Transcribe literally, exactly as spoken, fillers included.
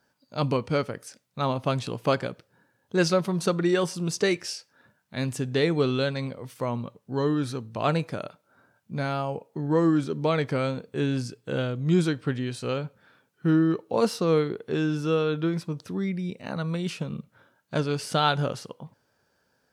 I'm Bo Perfect, and I'm a functional fuck up. Let's learn from somebody else's mistakes. And today we're learning from Rose Barnica. Now, Rose Barnica is a music producer who also is uh, doing some three D animation as a side hustle.